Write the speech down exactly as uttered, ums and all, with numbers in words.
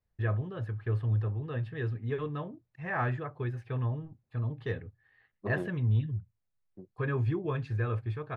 de abundância, porque eu sou muito abundante mesmo. E eu não reajo a coisas que eu não, que eu não quero. Essa Uhum. menina, quando eu vi o antes dela, eu fiquei chocado.